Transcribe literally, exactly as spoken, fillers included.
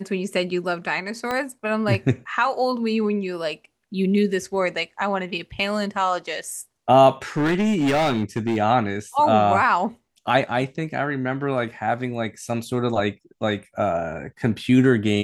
when you said you love dinosaurs, but I'm like, how old were you when you like you knew this word? Like, I want to be a paleontologist. Uh, pretty young, to be honest. Oh, uh, wow. I I think I remember like having like some sort of like like uh computer game